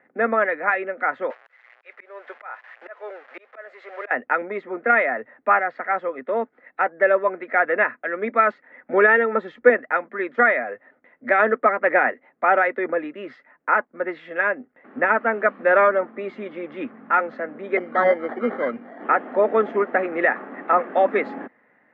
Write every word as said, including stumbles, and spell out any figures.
ng mga naghain ng kaso. Ipinunto pa na kung di pa nasisimulan ang mismong trial para sa kasong ito at dalawang dekada na ang lumipas mula nang masuspend ang pre-trial, gaano pa katagal para ito'y malitis at madesisyonan. Natanggap na raw ng P C G G ang Sandigan Bayan Resolution at kokonsultahin nila ang Office